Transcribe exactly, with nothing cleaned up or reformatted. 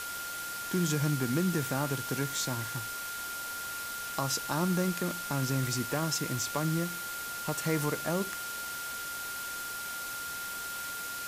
toen ze hun beminde vader terugzagen. Als aandenken aan zijn visitatie in Spanje had hij voor elk